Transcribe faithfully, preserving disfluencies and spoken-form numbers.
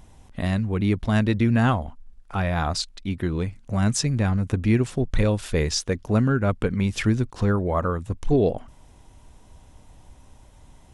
"And what do you plan to do now?" I asked eagerly, glancing down at the beautiful pale face that glimmered up at me through the clear water of the pool.